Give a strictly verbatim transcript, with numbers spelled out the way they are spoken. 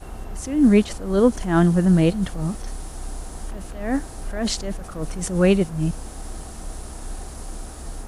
They soon reached the little town where the maiden dwelt, but there fresh difficulties awaited me.